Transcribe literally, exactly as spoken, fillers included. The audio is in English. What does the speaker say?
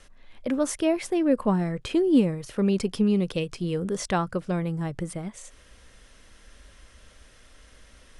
It will scarcely require two years for me to communicate to you the stock of learning I possess.